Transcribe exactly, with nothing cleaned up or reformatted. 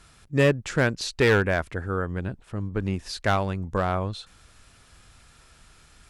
Ned Trent stared after her a minute from beneath scowling brows.